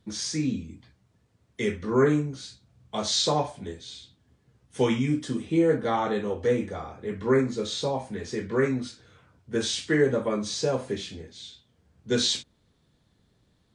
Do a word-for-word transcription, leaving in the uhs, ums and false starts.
seed, it brings a softness for you to hear God and obey God. It brings a softness. It brings the spirit of unselfishness. The